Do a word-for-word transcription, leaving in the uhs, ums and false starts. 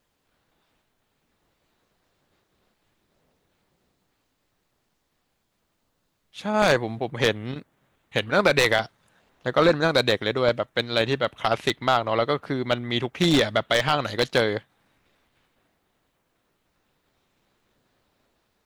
ใช่ผมผมเห็นเห็นมาตั้งแต่เด็กอะแล้วก็เล่นมาตั้งแต่เด็กเลยด้วยแบบเป็นอะไรที่แบบคลาสสิกมากเนาะแล้วก็คือมันมีทุกที่อะแบบไปห้างไหนก็เจอ